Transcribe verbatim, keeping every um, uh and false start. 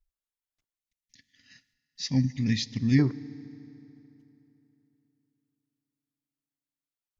Some place to live.